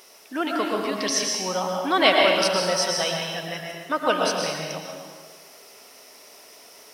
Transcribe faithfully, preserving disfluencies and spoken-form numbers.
L'unico computer sicuro non è quello sconnesso da internet, ma quello spento.